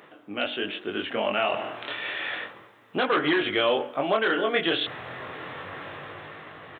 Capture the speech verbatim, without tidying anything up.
message that has gone out. A number of years ago, I'm wondering, let me just